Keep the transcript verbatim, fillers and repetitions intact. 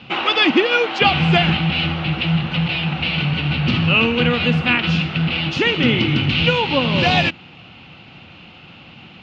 with a huge upset. The winner of this match, Jamie Noble. That is